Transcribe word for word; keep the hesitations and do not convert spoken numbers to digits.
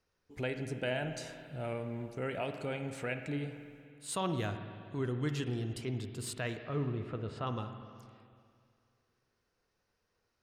Played in the band, um, very outgoing, friendly. Sonia, who had originally intended to stay only for the summer,